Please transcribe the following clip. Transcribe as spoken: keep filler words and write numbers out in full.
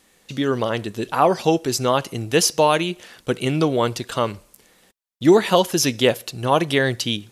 to be reminded that our hope is not in this body, but in the one to come. Your health is a gift, not a guarantee.